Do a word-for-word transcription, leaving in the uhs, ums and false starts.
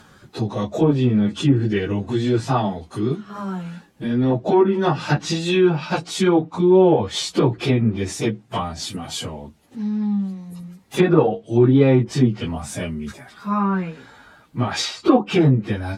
そうか、個人の寄付でろくじゅうさんおく、はい、残りのはちじゅうはちおくを市と県で折半しましょう。うん、けど折り合いついてませんみたいな。はい。まあ市と県ってな